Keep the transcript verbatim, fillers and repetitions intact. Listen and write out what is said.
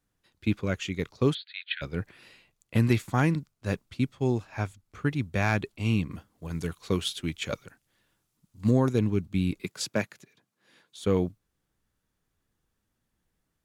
People actually get close to each other, and they find that people have pretty bad aim when they're close to each other, more than would be expected. So